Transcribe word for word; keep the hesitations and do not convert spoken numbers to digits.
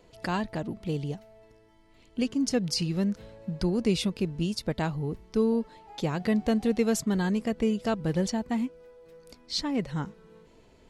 Car का रूप ले लिया। लेकिन जब जीवन दो देशों के बीच बटा हो तो क्या गणतंत्र दिवस मनाने का तरीका बदल जाता है? शायद हाँ,